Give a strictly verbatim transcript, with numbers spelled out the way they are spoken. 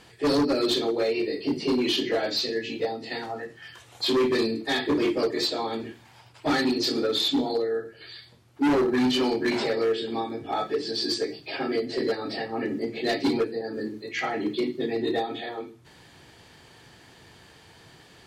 fill those in a way that continues to drive synergy downtown. And so we've been actively focused on finding some of those smaller, more regional retailers and mom and pop businesses that can come into downtown and, and connecting with them and, and trying to get them into downtown.